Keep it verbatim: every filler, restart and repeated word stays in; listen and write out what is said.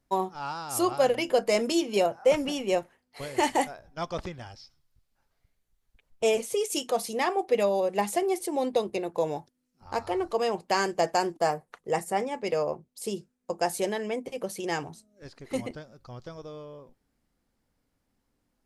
Ah, Súper vale. rico, te envidio, te envidio. Pues eh, no cocinas. Eh, sí, sí, cocinamos, pero lasaña hace un montón que no como. Acá no Ah, comemos tanta, tanta lasaña, pero sí, ocasionalmente cocinamos. es que como, te- como tengo do-